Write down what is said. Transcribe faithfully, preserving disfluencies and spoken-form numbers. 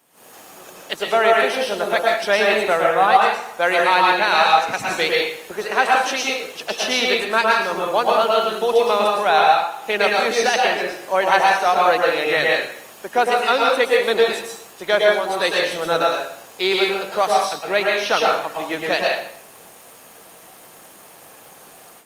It's a very efficient and effective train, it's very light, very highly powered, it has to be, because it has to achieve, achieve its maximum one hundred forty miles per hour in a few seconds, or it has to start braking again. Because it only takes minutes to go from one station to another, even across a great chunk of the U K.